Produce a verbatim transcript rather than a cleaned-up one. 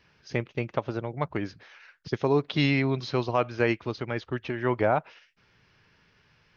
Sempre tem que estar fazendo alguma coisa. Você falou que um dos seus hobbies aí que você mais curte é jogar.